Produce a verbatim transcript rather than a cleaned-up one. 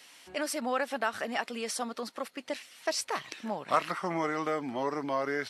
En ons sê môre vandag in die ateljee saam met ons prof Pieter Verster. Môre. Hartlik môre Hilda, môre Marius.